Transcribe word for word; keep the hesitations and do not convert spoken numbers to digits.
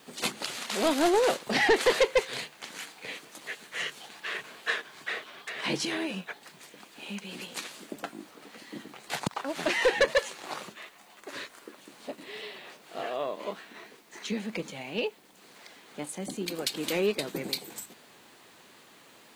Well, hello. Hi, Joey. Hey, baby. Oh. Oh. Did you have a good day? Yes, I see you. Look, there you go, baby.